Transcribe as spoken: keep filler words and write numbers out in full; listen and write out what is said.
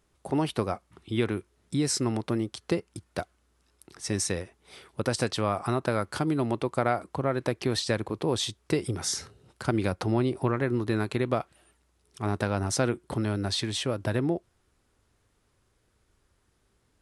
この人が夜イエスのもとに来て言った。先生、私たちはあなたが神のもとから来られた教師であることを知っています。神が共におられるのでなければ、あなたがなさるこのような印は誰も